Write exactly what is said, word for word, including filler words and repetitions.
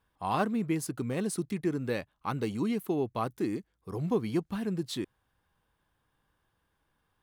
Army பேஸுக்கு மேல சுத்திட்டு இருந்த அந்த யுஎஃப்ஓவ பாத்து ரொம்ப வியப்பா இருந்துச்சு.